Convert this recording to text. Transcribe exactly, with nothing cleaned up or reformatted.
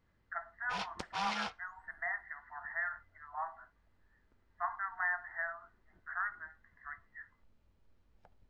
Cthulhu's father built a mansion for her in London, Sunderland House in Curzon Street.